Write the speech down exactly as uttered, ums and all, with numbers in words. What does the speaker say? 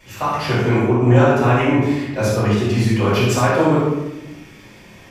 Frachtschiffe im Roten Meer beteiligen, das berichtet die Süddeutsche Zeitung.